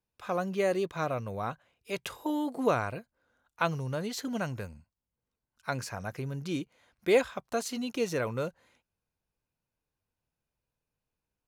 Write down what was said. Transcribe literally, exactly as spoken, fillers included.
फालांगियारि भारा न'आ एथ' गुवार! आं नुनानै सोमोनांदों! आं सानाखैमोन दि बे हाप्तासेनि गेजेरावनो